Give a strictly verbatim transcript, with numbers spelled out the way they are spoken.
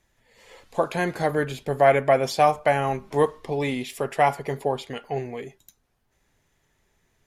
Part-time coverage is provided by the southbound Brook Police for traffic enforcement only.